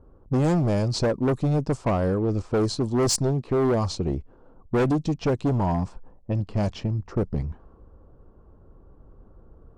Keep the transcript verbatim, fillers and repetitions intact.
The young man sat looking at the fire with a face of listening curiosity, ready to check him off and catch him tripping.